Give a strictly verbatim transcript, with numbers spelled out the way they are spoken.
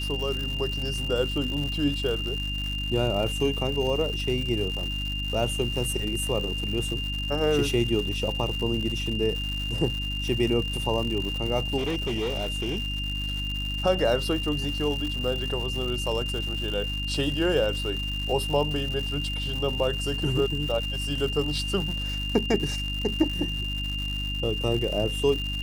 Solaryum makinesinde Ersoy unutuyor içeride. Ya Ersoy kanka o ara şey geliyor tam. Ersoy bir tane sevgisi vardı hatırlıyorsun. Evet. Şey, şey diyordu işte apartmanın girişinde şey beni öptü falan diyordu. Kanka aklı oraya kayıyor Ersoy'un. Kanka Ersoy çok zeki olduğu için bence kafasına böyle salak saçma şeyler. Şey diyor ya Ersoy. Osman Bey metro çıkışında Mark Zuckerberg'in annesiyle tanıştım. Kanka Ersoy